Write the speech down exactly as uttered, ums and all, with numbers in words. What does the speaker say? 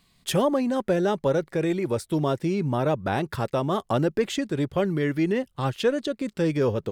છ મહિના પહેલાં પરત કરેલી વસ્તુમાંથી મારા બેંક ખાતામાં અનપેક્ષિત રિફંડ મેળવીને આશ્ચર્યચકિત થઈ ગયો હતો.